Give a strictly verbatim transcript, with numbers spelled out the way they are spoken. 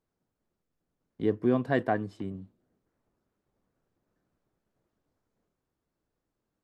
也不用太担心。